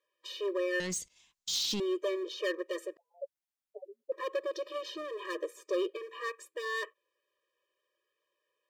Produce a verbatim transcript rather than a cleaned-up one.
she wears. She then shared with us about public education and how the state impacts that.